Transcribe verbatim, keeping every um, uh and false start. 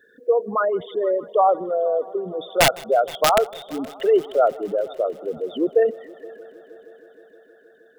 Tocmai se toarnă primul strat de asfalt, sunt trei strate de asfalt prevăzute,